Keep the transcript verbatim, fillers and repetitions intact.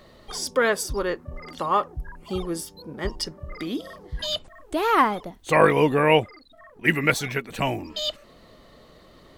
express what it thought he was meant to be? Dad! Sorry, little girl. Leave a message at the tone.